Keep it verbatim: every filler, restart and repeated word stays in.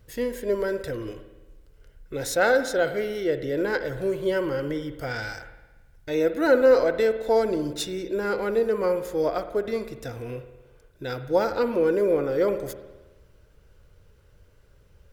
Finfini mantam mu. Na saa nsrahwɛ yi yɛ deɛ na ɛho hia maame yi paa. Ɛyɛ bra na ɔde kɔ ne nkyi na ɔne ne manfoɔ akɔdi nkitaho. Na aboa ama ɔne wɔn ayɔnko